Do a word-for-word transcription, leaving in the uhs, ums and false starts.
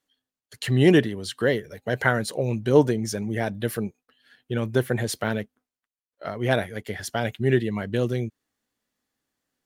the community was great. Like my parents owned buildings, and we had different, you know, different Hispanic. Uh, we had a, like a Hispanic community in my building.